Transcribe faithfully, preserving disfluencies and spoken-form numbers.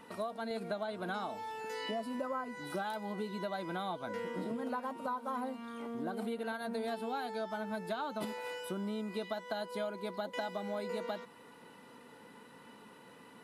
कहो अपन एक दवाई बनाओ। कैसी दवाई? गाय भूबी की दवाई बनाओ अपन। उसमें लगा तो आता है? लग भी लाना तो ऐसा हुआ है कि अपन जाओ तुम सुन नीम के पत्ता, चौर के पत्ता, बमोई के पत्ता